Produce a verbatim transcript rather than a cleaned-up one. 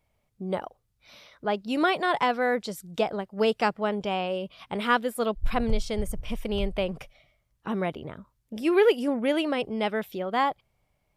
No. Like, you might not ever just get, like, wake up one day and have this little premonition, this epiphany, and think, I'm ready now. You really, you really might never feel that.